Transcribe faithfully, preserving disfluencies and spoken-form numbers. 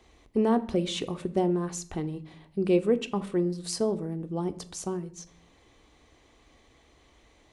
In that place she offered their mass penny, and gave rich offerings of silver and of lights besides.